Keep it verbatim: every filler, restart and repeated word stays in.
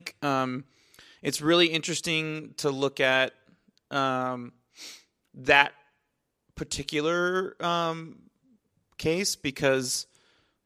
um, it's really interesting to look at um, that particular um, case because